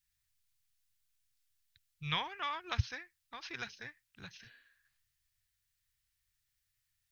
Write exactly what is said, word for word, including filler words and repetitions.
No, no, la sé. No, sí la sé, la sé.